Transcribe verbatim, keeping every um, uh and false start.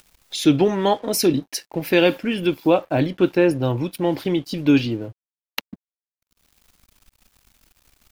Ce bombement insolite conférait plus de poids à l'hypothèse d'un voûtement primitif d'ogive.